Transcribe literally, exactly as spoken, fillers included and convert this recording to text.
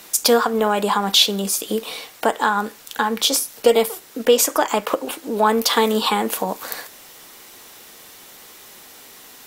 Still have no idea how much she needs to eat, but um, I'm just gonna, basically I put one tiny handful